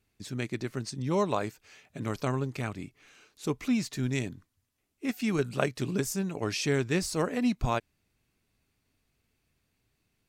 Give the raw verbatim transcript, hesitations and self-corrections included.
who make a difference in your life and Northumberland County, so please tune in. If you would like to listen or share this or any podcast,